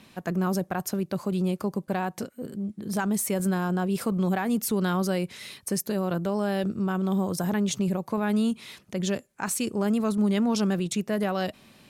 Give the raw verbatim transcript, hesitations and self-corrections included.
a tak naozaj pracovito chodí niekoľkokrát za mesiac na, na východnú hranicu, naozaj cestuje hore dole, má mnoho zahraničných rokovaní, takže asi lenivosť mu nemôžeme vyčítať, ale